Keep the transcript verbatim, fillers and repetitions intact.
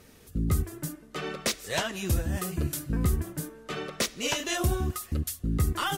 Anyway, need the